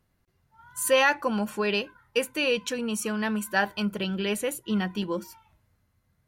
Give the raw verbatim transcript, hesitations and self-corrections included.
Sea como fuere, este hecho inició una amistad entre ingleses y nativos.